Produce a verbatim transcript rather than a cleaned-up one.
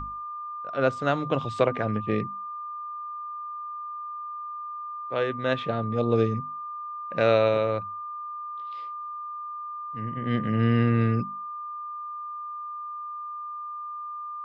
بس انا ممكن اخسرك يا عم في ايه. طيب ماشي يا عم، يلا بينا. آه... م- م- م-